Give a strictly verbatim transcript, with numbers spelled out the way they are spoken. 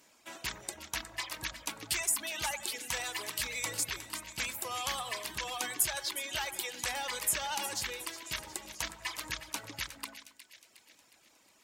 Kiss me like you never kissed me before, boy. Touch me like you never touched me.